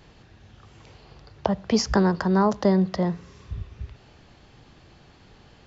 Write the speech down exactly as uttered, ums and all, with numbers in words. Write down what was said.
подписка на канал тнт